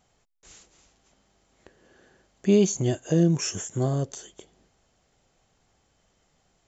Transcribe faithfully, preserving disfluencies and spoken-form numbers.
песня эм шестнадцать